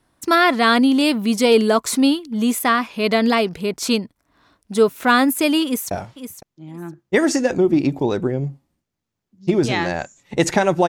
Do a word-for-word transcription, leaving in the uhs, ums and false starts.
यसमा रानीले विजयलक्ष्मी, लिसा हेडनलाई भेट्छिन्, जो फ्रान्सेली स्प- Yeah. You ever see that movie Equilibrium? He was in that. Yes. It's kind of like